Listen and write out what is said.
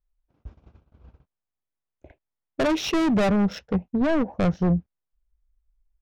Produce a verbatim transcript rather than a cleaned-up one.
Прощай, дорожка, я ухожу.